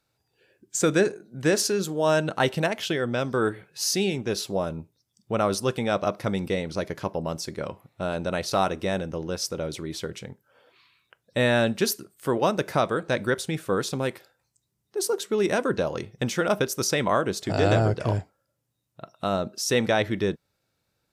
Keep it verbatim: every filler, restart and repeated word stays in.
So th- this is one, I can actually remember seeing this one when I was looking up upcoming games like a couple months ago. Uh, and then I saw it again in the list that I was researching. And just for one, the cover, that grips me first. I'm like, this looks really Everdell-y. And sure enough, it's the same artist who did uh, Everdell. Okay. Uh, same guy who did